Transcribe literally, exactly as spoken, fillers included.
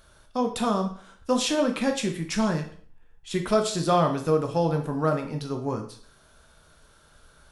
"Oh, Tom, they'll surely catch you if you try it." She clutched his arm as though to hold him from running into the woods.